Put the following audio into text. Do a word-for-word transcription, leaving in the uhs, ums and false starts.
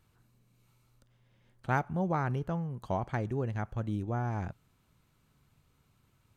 ครับเมื่อวานนี้ต้องขออภัยด้วยนะครับพอดีว่า